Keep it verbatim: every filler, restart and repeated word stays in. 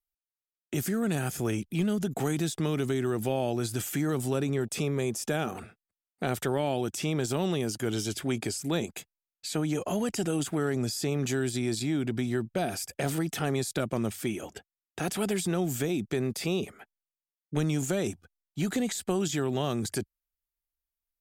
If you're an athlete, you know the greatest motivator of all is the fear of letting your teammates down. After all, a team is only as good as its weakest link, so you owe it to those wearing the same jersey as you to be your best every time you step on the field. That's why there's no vape in team. When you vape, you can expose your lungs to